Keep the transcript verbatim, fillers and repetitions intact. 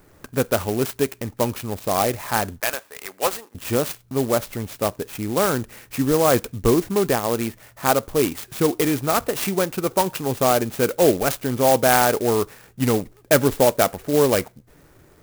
that the holistic and functional side had benefit. It wasn't just the Western stuff that she learned. She realized both modalities had a place. So it is not that she went to the functional side and said, oh, Western's all bad, or, you know, ever thought that before. Like,